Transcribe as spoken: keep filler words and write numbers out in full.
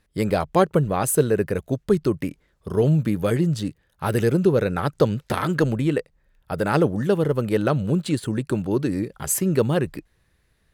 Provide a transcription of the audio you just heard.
எங்க அபார்ட்மெண்ட் வாசல்ல இருக்குற குப்பைத் தொட்டி ரொம்பி வழிஞ்சு அதுல இருந்து வர்ற நாத்தம் தாங்க முடியல, அதனால உள்ள வர்றவங்க எல்லாம் மூஞ்சிய சுளிக்கும்போது அசிங்கமா இருக்கு.